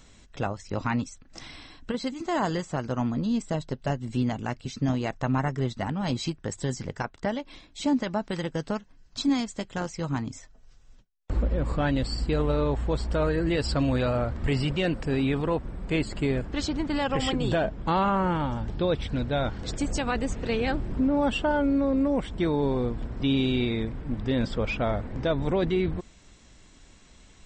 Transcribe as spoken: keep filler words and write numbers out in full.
Klaus Iohannis. Președintele ales al României este așteptat vineri la Chișinău, iar Tamara Grejdeanu a ieșit pe străzile capitale și a întrebat pe trecător cine este Klaus Iohannis. Iohannis, el a fost ales самый президент европейский. Președintele României. Da. Ah, точно, da. Știți ceva despre el? Nu, așa, nu, nu știu de dânsul așa, dar vreo de